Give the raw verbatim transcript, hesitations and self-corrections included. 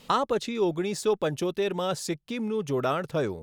આ પછી ઓગણીસસો પંચોતેરમાં સિક્કિમનું જોડાણ થયું.